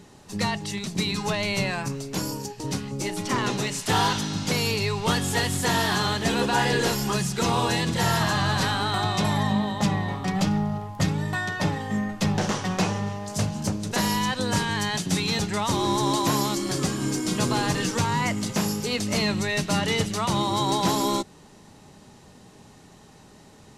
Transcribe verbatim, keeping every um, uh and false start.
Got to beware. It's time we stop. Hey, what's that sound? Everybody look what's going down. Bad lines being drawn. Nobody's right if everybody's wrong.